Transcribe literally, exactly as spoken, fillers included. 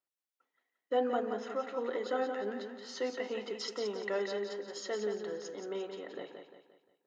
Then when the throttle is opened, superheated steam goes into the cylinders immediately.